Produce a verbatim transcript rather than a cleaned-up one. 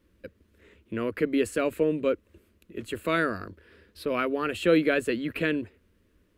You know, it could be a cell phone, but it's your firearm. So I want to show you guys that you can